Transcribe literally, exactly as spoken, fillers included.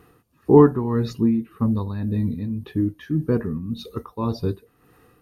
Four doors lead from the landing into two bedrooms, a closet